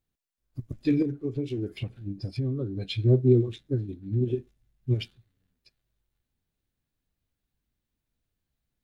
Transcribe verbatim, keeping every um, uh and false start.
A partir del proceso de fragmentación, la diversidad biológica disminuye drásticamente.